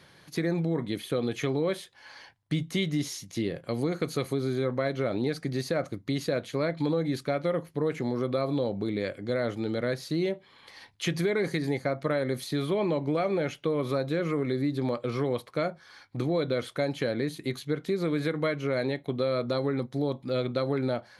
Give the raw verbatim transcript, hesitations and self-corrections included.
В Екатеринбурге все началось. пятьдесят выходцев из Азербайджана, несколько десятков, пятьдесят человек, многие из которых, впрочем, уже давно были гражданами России. Четверых из них отправили в СИЗО, но главное, что задерживали, видимо, жестко. Двое даже скончались. Экспертиза в Азербайджане, куда довольно плотно, довольно